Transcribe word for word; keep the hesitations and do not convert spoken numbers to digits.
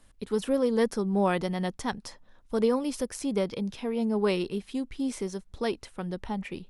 It was really little more than an attempt, for they only succeeded in carrying away a few pieces of plate from the pantry.